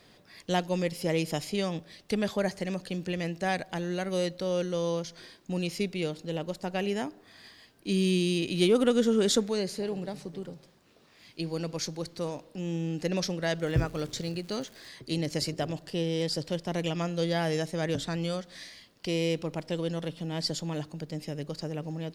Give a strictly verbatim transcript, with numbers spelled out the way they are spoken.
la comercialización, qué mejoras tenemos que implementar a lo largo de todos los municipios de la Costa Cálida y, y yo creo que eso, eso puede ser un gran futuro. Y bueno, por supuesto, mmm, tenemos un grave problema con los chiringuitos y necesitamos que el sector está reclamando ya desde hace varios años que por parte del Gobierno regional se asuman las competencias de costas de la Comunidad